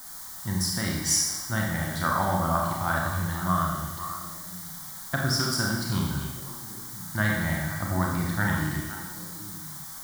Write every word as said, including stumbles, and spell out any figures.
In space, nightmares are all that occupy the human mind. Episode seventeen, Nightmare Aboard the Eternity.